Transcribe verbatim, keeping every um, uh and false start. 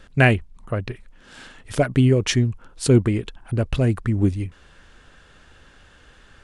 Nay, cried Dick, if that be your tune, so be it, and a plague be with you.